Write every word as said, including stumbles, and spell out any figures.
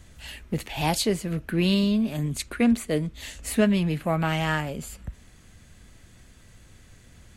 with patches of green and crimson swimming before my eyes.